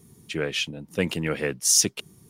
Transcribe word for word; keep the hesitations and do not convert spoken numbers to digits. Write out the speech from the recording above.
situation and think in your head, sick